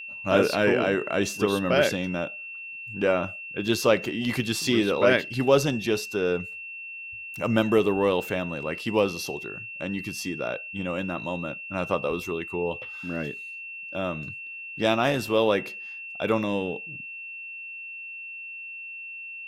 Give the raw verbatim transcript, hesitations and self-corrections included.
I, cool. I, I I still Respect. remember saying that. Yeah, it just like you could just see Respect. that like he wasn't just a a member of the royal family, like he was a soldier, and you could see that, you know, in that moment, and I thought that was really cool. Right. Um. Yeah, and I as well, like I don't know.